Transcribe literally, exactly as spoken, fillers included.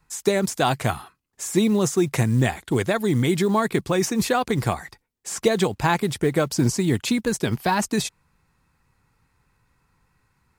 Stamps dot com. Seamlessly connect with every major marketplace and shopping cart. Schedule package pickups and see your cheapest and fastest